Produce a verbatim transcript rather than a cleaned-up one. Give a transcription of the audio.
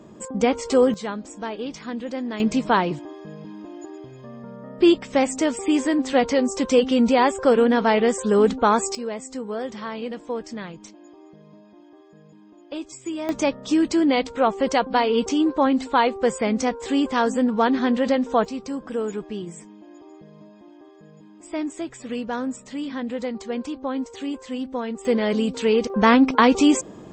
Death toll jumps by eight hundred ninety-five. Peak festive season threatens to take India's coronavirus load past U S to world high in a fortnight. H C L Tech Q two net profit up by eighteen point five percent at three thousand one hundred forty-two crore rupees. Sensex rebounds three hundred twenty point three three points in early trade. Bank, I T